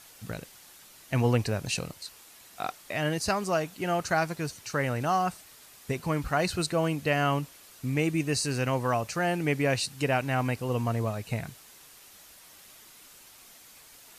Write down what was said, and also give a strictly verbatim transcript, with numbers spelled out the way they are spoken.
Reddit. And we'll link to that in the show notes. Uh, and it sounds like, you know, traffic is trailing off. Bitcoin price was going down. Maybe this is an overall trend. Maybe I should get out now and make a little money while I can.